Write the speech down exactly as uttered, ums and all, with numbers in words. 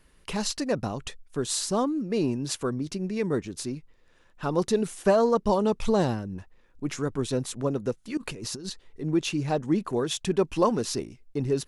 Casting about for some means for meeting the emergency, Hamilton fell upon a plan which represents one of the few cases in which he had recourse to diplomacy in his